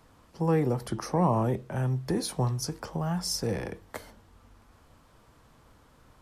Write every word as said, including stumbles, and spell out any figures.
Play Love to Cry, and this one's a classic.